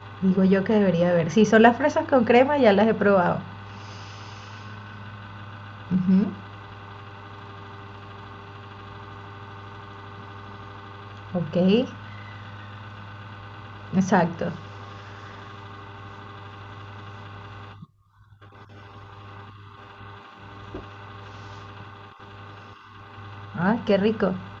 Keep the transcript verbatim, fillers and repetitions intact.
Digo yo que debería haber. Si son las fresas con crema, ya las he probado. Ujú. Ok, exacto. Ah, qué rico.